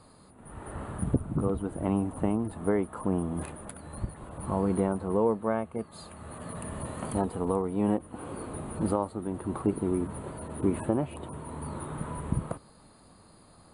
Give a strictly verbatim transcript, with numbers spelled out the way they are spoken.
Goes with anything. It's very clean. All the way down to lower brackets, down to the lower unit. Has also been completely re refinished.